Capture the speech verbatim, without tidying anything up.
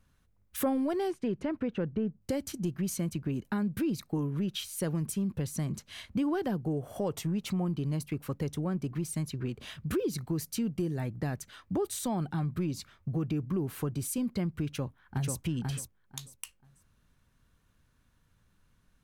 From Wednesday, temperature dey thirty degrees centigrade and breeze go reach seventeen percent. The weather go hot reach Monday next week for thirty-one degrees centigrade. Breeze go still dey like that. Both sun and breeze go dey blow for the same temperature and speed.